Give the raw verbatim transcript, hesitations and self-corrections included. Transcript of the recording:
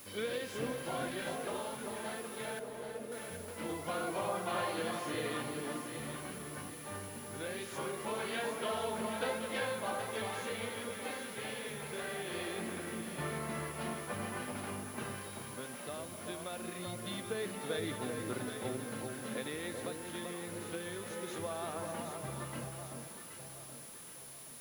tweehonderd pond en is wat je in veel te zwaar.